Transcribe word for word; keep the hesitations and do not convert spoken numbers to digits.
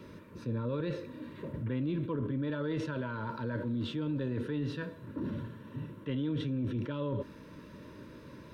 senadores, venir por primera vez a la, a la Comisión de Defensa tenía un significado